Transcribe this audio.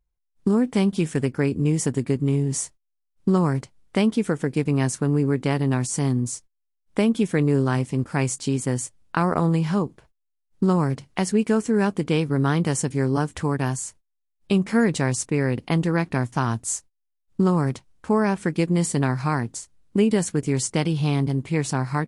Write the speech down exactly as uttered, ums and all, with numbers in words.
Lord, thank you for the great news of the good news. Lord, thank you for forgiving us when we were dead in our sins. Thank you for new life in Christ Jesus, our only hope. Lord, as we go throughout the day, remind us of your love toward us. Encourage our spirit and direct our thoughts. Lord, pour out forgiveness in our hearts, lead us with your steady hand and pierce our heart